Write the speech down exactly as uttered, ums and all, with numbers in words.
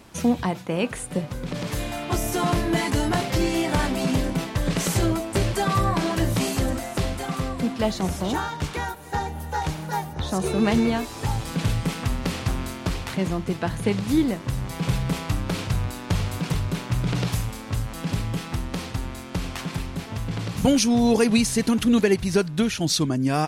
Son à texte. Au sommet de ma pyramide, sauter dans le vide. Toute la chanson. Chansomania. Présentée par Sebdil. Bonjour, et oui, c'est un tout nouvel épisode de Chansomania